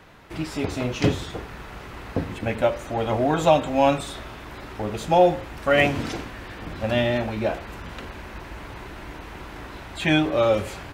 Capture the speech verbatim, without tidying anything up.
fifty-six inches, which make up for the horizontal ones for the small frame, and then we got two of